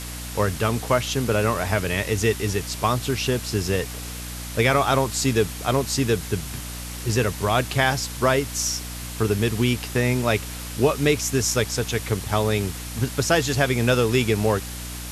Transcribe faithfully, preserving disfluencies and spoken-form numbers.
or a dumb question, but I don't have an. Is it is it sponsorships? Is it like I don't I don't see the I don't see the the. Is it a broadcast rights for the midweek thing? Like, what makes this like such a compelling? Besides just having another league and more